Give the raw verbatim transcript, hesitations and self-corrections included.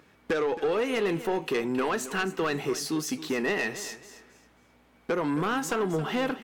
Pero hoy el enfoque no es tanto en Jesús y quién es, pero más a la mujer